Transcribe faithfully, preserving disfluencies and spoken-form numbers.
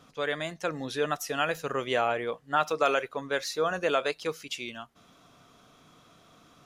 attuariamente al Museo Nazionale Ferroviario, nato dalla riconversione della vecchia officina.